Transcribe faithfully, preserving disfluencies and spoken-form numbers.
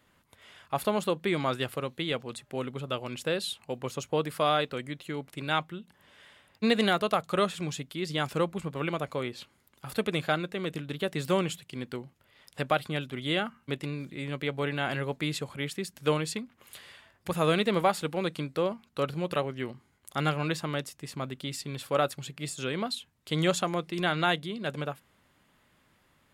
Αυτό όμως το οποίο μας διαφοροποιεί από τους υπόλοιπους ανταγωνιστές, όπως το Spotify, το YouTube, την Apple, είναι η δυνατότητα ακρόασης μουσικής για ανθρώπους με προβλήματα ακοής. Αυτό επιτυγχάνεται με τη λειτουργία της δόνησης του κινητού. Θα υπάρχει μια λειτουργία με την, την οποία μπορεί να ενεργοποιήσει ο χρήστης τη δόνηση, που θα δονείται με βάση λοιπόν το κινητό το ρυθμό του τραγουδιού. Αναγνωρίσαμε έτσι τη σημαντική συνεισφορά της μουσικής στη ζωή μας και νιώσαμε ότι είναι ανάγκη να τη μεταφέρουμε.